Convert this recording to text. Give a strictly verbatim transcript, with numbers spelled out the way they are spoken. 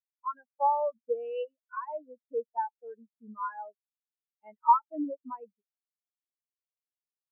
On a fall day, I would take that thirty-two miles, and often with my